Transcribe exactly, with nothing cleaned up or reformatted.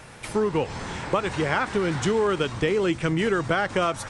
frugal. But if you have to endure the daily commuter backups,